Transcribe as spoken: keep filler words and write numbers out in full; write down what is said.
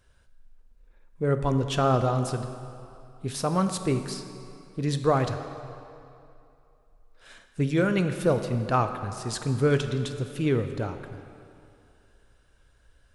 Whereupon the child answered, "If someone speaks, it is brighter." The yearning felt in darkness is converted into the fear of darkness.